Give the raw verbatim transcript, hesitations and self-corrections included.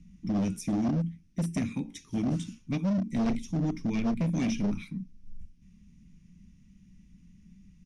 Vibration ist der Hauptgrund, warum Elektromotoren Geräusche machen.